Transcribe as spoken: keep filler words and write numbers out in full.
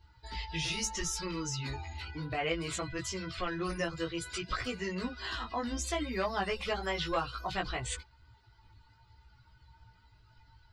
Juste sous nos yeux, une baleine et son petit nous font l'honneur de rester près de nous en nous saluant avec leurs nageoires, enfin presque.